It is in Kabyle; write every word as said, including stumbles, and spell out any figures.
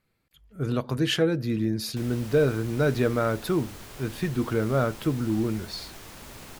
D leqdic ara d-yilin s lmendad n Nadia Meɛtub d tiddukla Meɛtub Lwennes.